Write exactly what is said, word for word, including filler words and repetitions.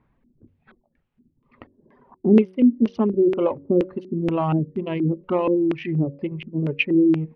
And it seems for some people a lot of focus in your life. You know, you have goals, you have things you want to achieve,